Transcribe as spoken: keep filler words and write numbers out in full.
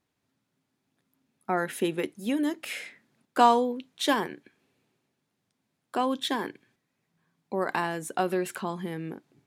Our favorite eunuch, 高湛, 高湛, or as others call him,